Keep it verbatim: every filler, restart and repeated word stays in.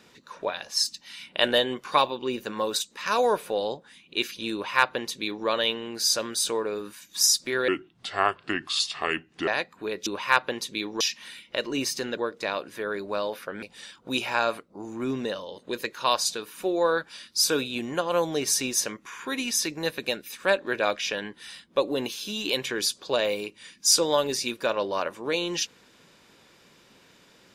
quest. And then probably the most powerful, if you happen to be running some sort of spirit tactics type deck, which you happen to be, at least in the worked out very well for me, we have Rumil with a cost of four, so you not only see some pretty significant threat reduction, but when he enters play, so long as you've got a lot of range,